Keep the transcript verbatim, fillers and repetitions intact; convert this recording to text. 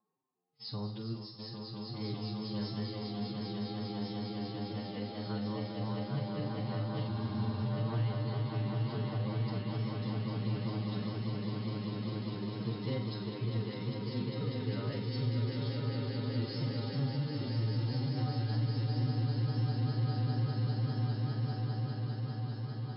Sans doute, sans doute, des lumières, un enfant, peut-être une critique